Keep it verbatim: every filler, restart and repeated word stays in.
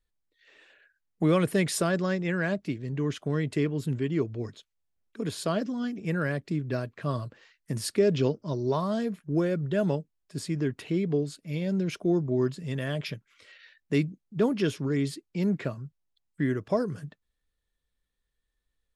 We want to thank Sideline Interactive, indoor scoring tables and video boards. Go to sideline interactive dot com and schedule a live web demo to see their tables and their scoreboards in action. They don't just raise income for your department.